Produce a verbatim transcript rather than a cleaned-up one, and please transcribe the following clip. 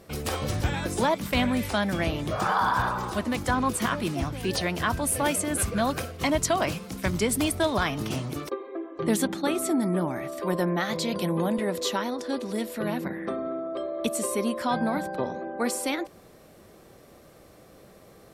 Let family fun reign with a McDonald's Happy Meal featuring apple slices, milk, and a toy from Disney's The Lion King. There's a place in the north where the magic and wonder of childhood live forever. It's a city called North Pole, where Santa